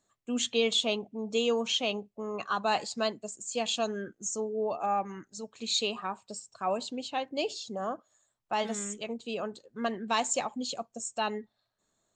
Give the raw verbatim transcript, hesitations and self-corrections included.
Duschgel schenken, Deo schenken, aber ich meine, das ist ja schon so, ähm, so klischeehaft, das traue ich mich halt nicht, ne? Weil das Mhm. irgendwie, und man weiß ja auch nicht, ob das dann